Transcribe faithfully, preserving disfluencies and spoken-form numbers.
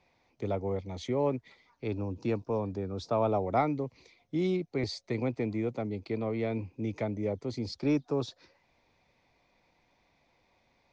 de la gobernación en un tiempo donde no estaba laborando, y pues tengo entendido también que no habían ni candidatos inscritos